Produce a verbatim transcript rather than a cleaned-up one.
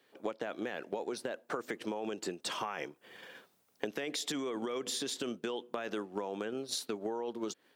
what that meant. What was that perfect moment in time? And thanks to a road system built by the Romans, the world was